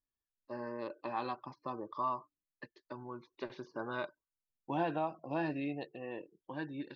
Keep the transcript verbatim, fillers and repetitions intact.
آه، العلاقة السابقة، التأمل تحت السماء. وهذا وهذه آه، وهذه